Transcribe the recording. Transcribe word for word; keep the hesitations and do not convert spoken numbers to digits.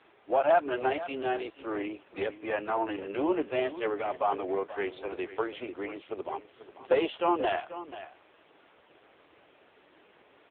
What happened in nineteen ninety-three, the F B I not only knew in advance they were going to bomb the World Trade Center, they furnished ingredients for the bomb. Based on that,